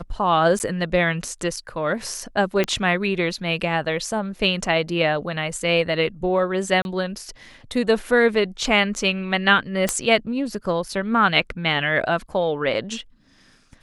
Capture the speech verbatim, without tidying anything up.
a pause in the Baron's discourse, of which my readers may gather some faint idea when I say that it bore resemblance to the fervid, chanting, monotonous, yet musical sermonic manner of Coleridge.